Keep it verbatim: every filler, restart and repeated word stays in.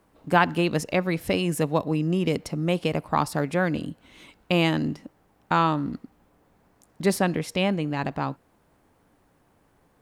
God gave us every phase of what we needed to make it across our journey. And um, just understanding that about